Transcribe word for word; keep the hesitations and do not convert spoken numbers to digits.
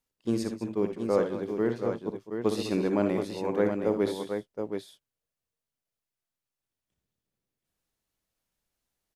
quince punto ocho caballos de fuerza, posición de manejo recta, pues, recta, pues